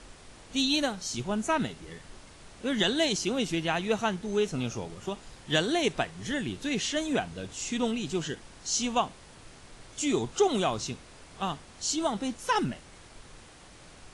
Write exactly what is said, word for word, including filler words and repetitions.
第一呢，喜欢赞美别人。因为人类行为学家约翰·杜威曾经说过，说人类本质里最深远的驱动力就是希望具有重要性啊，希望被赞美。